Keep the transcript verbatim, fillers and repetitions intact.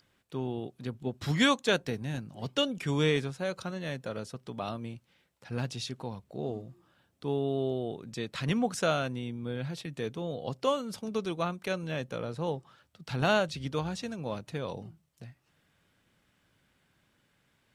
또 이제 뭐 부교역자 때는 어떤 교회에서 사역하느냐에 따라서 또 마음이 달라지실 것 같고 또 이제 담임 목사님을 하실 때도 어떤 성도들과 함께 하느냐에 따라서 또 달라지기도 하시는 것 같아요.